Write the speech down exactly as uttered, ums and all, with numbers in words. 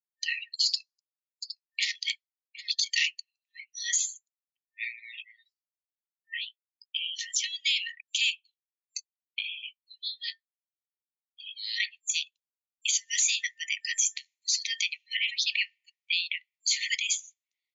りをちょっと読んでいきたいと思います。はい。えー、ラジオネーム、けいこ。えー、こんばんは。えー、毎日、忙しい中で家事と子育てに追われる日々を送っている主婦です。